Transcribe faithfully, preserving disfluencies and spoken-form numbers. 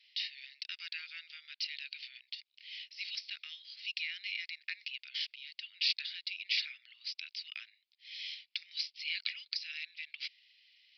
Tönt aber daran war Mathilda gewöhnt. Sie wusste auch, wie gerne er den Angeber spielte und stachelte ihn schamlos dazu an. »Du musst sehr klug sein, wenn du